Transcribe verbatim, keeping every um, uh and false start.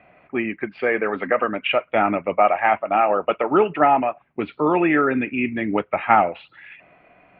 you could say there was a government shutdown of about a half an hour, but the real drama was earlier in the evening with the House.